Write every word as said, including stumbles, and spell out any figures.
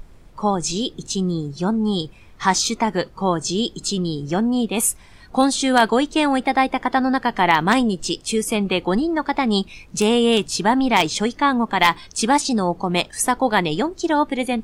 コージーいちにーよんに、ハッシュタグコージーいちにーよんにです。今週はご意見をいただいた方の中から毎日抽選でごにんの方に ジェーエー 千葉みらいしょいかんごから千葉市のお米ふさこがねよんキロをプレゼント